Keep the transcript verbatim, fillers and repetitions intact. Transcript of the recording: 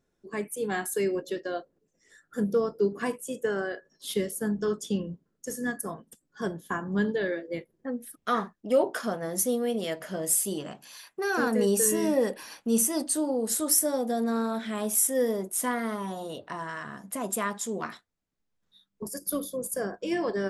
读会计嘛，所以我觉得很多读会计的学生都挺就是那种很烦闷的人耶。嗯啊，有可能是因为你的科系嘞。对对那你对，是你是住宿舍的呢，还是在啊、在家住啊？我是住宿舍，因为我的